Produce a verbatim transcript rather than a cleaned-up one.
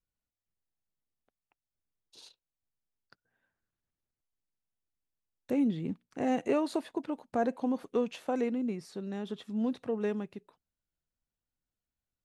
Entendi. É, eu só fico preocupada, como eu te falei no início, né? Eu já tive muito problema aqui.